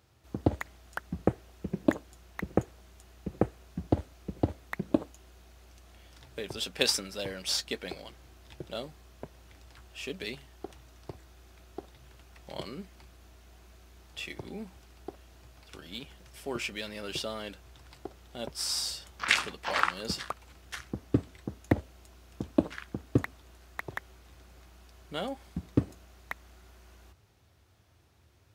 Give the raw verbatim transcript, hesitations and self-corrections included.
Wait, if there's a pistons there, I'm skipping one. No? Should be. One, two, three, four should be on the other side. That's, that's where the problem is. No?